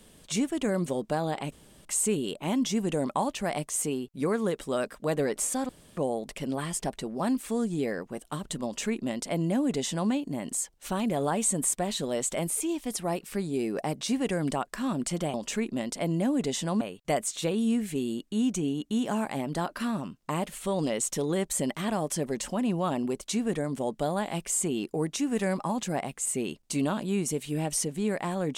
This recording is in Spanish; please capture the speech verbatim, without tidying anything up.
Juvederm Volbella X C and Juvederm Ultra X C, your lip look, whether it's subtle or bold, can last up to one full year with optimal treatment and no additional maintenance. Find a licensed specialist and see if it's right for you at Juvederm dot com today. Treatment and no additional maintenance. That's J U V E D E R M dot com. Add fullness to lips in adults over twenty-one with Juvederm Volbella X C or Juvederm Ultra X C. Do not use if you have severe allergies.